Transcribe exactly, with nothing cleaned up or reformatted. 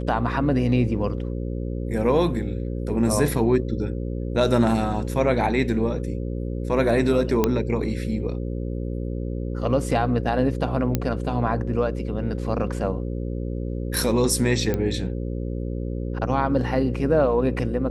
بتاع محمد هنيدي برضو. يا راجل، طب انا ازاي اه. فوتته ده؟ لا ده انا هتفرج عليه دلوقتي، اتفرج عليه دلوقتي واقول لك رأيي فيه بقى. خلاص يا عم، تعالى نفتح، وانا ممكن افتحه معاك دلوقتي كمان نتفرج سوا. خلاص ماشي يا باشا. هروح اعمل حاجة كده واجي اكلمك.